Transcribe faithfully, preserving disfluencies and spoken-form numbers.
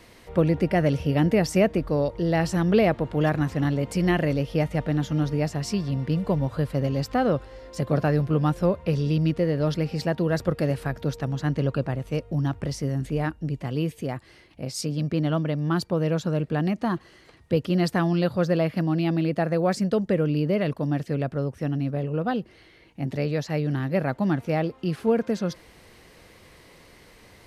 Política del gigante asiático. La Asamblea Popular Nacional de China reelegía hace apenas unos días a Xi Jinping como jefe del Estado. Se corta de un plumazo el límite de dos legislaturas porque de facto estamos ante lo que parece una presidencia vitalicia. ¿Es Xi Jinping el hombre más poderoso del planeta? Pekín está aún lejos de la hegemonía militar de Washington, pero lidera el comercio y la producción a nivel global. Entre ellos hay una guerra comercial y fuertes hostilidades